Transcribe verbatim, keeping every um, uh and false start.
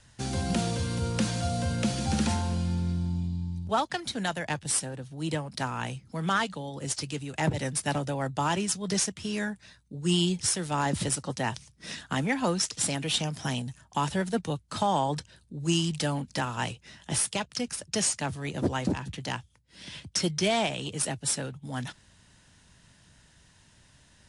Welcome to another episode of We Don't Die, where my goal is to give you evidence that although our bodies will disappear, we survive physical death. I'm your host, Sandra Champlain, author of the book called We Don't Die, A Skeptic's Discovery of Life After Death. Today is episode one.